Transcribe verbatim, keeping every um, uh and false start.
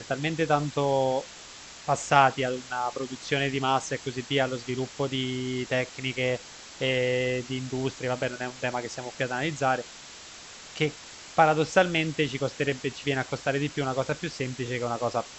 talmente tanto passati a una produzione di massa e così via, allo sviluppo di tecniche e di industrie, vabbè non è un tema che siamo qui ad analizzare, che paradossalmente ci costerebbe, ci viene a costare di più una cosa più semplice che una cosa